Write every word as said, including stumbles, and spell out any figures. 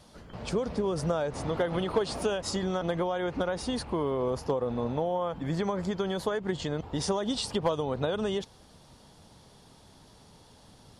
Черт его знает. Ну, как бы не хочется сильно наговаривать на российскую сторону, но, видимо, какие-то у него свои причины. Если логически подумать, наверное, есть...